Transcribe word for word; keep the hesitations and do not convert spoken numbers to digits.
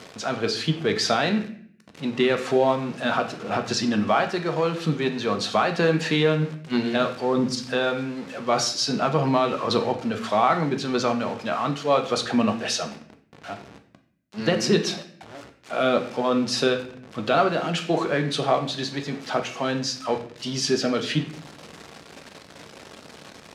als einfaches Feedback sein. In der Form äh, hat, hat es Ihnen weitergeholfen, werden Sie uns weiterempfehlen? Mhm. Äh, und ähm, was sind einfach mal also offene Fragen, beziehungsweise auch eine offene Antwort, was kann man noch besser machen? Ja? Mhm. That's it. Äh, und, äh, und dann aber den Anspruch äh, zu haben, zu diesen wichtigen Touchpoints, auch diese sagen wir, Feedback